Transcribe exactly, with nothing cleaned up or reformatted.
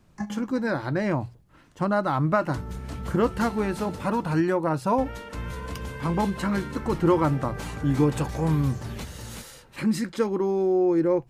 출근을 안 해요. 전화도 안 받아. 그렇다고 해서 바로 달려가서 방범창을 뜯고 들어간다. 이거 조금 상식적으로 이렇게